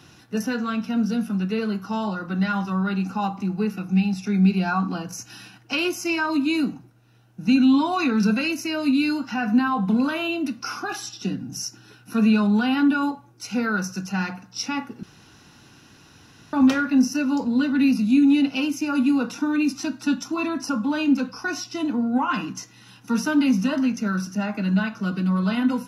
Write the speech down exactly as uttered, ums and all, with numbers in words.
This headline comes in from the Daily Caller, but now has already caught the whiff of mainstream media outlets. A C L U. The lawyers of A C L U have now blamed Christians for the Orlando terrorist attack. Check. American Civil Liberties Union, A C L U attorneys took to Twitter to blame the Christian right for Sunday's deadly terrorist attack at a nightclub in Orlando.